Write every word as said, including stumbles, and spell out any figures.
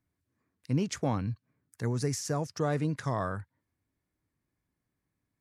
In each one, there was a self-driving car